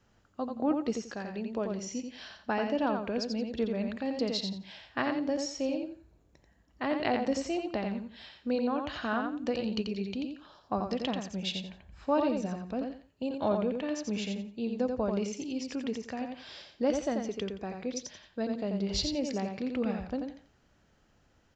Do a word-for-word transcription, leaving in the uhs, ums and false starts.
A good discarding policy by the routers may prevent congestion and the same and at the same time may not harm the integrity of the transmission. For example, in audio transmission, if the policy is to discard less sensitive packets when congestion is likely to happen,